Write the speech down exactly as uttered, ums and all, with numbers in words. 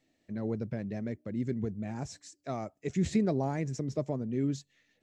I know with the pandemic, but even with masks, uh, if you've seen the lines and some stuff on the news,